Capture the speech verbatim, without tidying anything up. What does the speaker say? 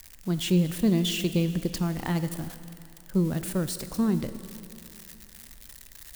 When she had finished, she gave the guitar to Agatha, who at first declined it.